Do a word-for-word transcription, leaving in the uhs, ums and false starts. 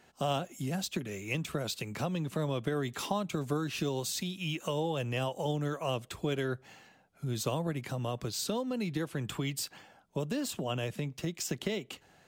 Uh, yesterday, interesting, coming from a very controversial C E O and now owner of Twitter, who's already come up with so many different tweets. Well, this one, I think, takes the cake.